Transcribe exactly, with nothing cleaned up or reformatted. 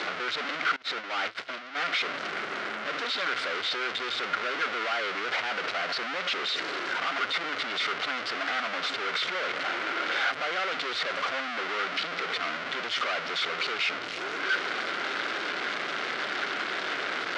there's an increase in life and in action. At this interface, there exists a greater variety of habitats and niches, opportunities for plants and animals to exploit. Biologists have coined the word ecotone to describe this location.